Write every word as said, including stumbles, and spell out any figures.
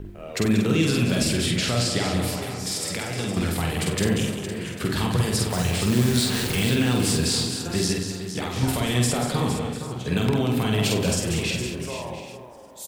Join the millions of investors who trust Yahoo Finance to guide them on their financial journey. For comprehensive financial news and analysis, visit yahoo finance dot com, the number one financial destination.